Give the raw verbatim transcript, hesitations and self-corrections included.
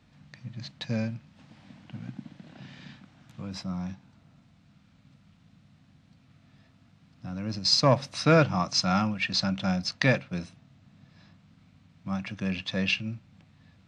Okay, just turn do it other side. Now there is a soft third heart sound which you sometimes get with mitral regurgitation.